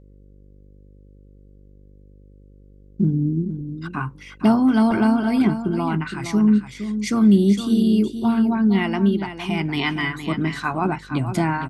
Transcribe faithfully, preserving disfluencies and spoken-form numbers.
อืมค่ะแล้วแล้วแล้วแล้วอย่างคุณรอนนะคะช่วงช่วงนี้ที่ว่างว่างงานแล้วมีแบบแผนในอนาคตไหมคะว่าแบบเดี๋ยวจะ